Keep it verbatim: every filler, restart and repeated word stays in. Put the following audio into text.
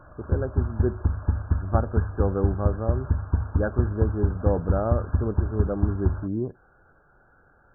To jednak jest zbyt wartościowe, uważam. Jakość w jakiej jest dobra, w tym oczywiście nie da muzyki.